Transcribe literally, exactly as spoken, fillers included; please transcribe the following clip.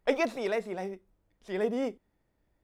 ไอ้เกสีอะไรสีอะไรสีอะไรดี